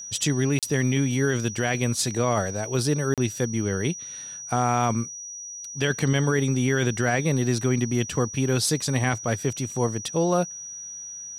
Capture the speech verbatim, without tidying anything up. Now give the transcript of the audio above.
to release their new Year of the Dragon cigar. That was in early February. Um, they're commemorating the Year of the Dragon. It is going to be a Torpedo six point five by fifty-four Vitola.